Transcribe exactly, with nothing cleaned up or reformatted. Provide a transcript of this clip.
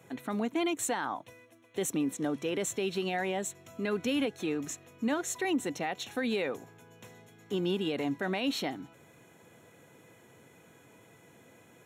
and from within Excel. This means no data staging areas, no data cubes, no strings attached for you. Immediate information.